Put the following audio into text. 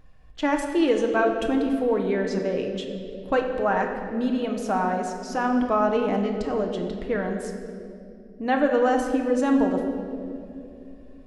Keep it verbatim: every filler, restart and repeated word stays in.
Chasky is about twenty-four years of age, quite black, medium size, sound body, and intelligent appearance. Nevertheless, he resembled a